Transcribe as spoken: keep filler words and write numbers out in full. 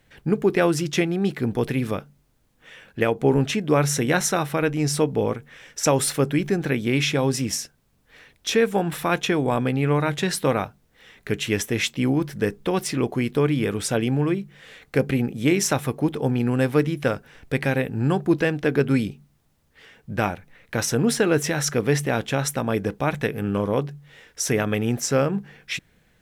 Nu puteau zice nimic împotrivă. Le-au poruncit doar să iasă afară din sobor, s-au sfătuit între ei și au zis: ce vom face oamenilor acestora? Căci este știut de toți locuitorii Ierusalimului că prin ei s-a făcut o minune vădită, pe care nu putem tăgădui. Dar, ca să nu se lățească vestea aceasta mai departe în norod, să-i amenințăm și